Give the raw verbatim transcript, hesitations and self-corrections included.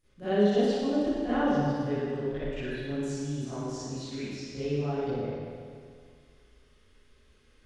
That is just one of the thousands of biblical pictures one sees on the city streets day by day.